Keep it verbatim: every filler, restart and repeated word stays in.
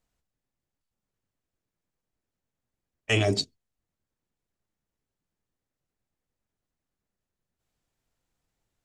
Engancha.